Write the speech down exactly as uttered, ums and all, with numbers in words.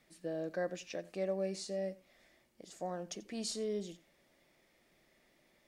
The garbage truck getaway set is four hundred two pieces.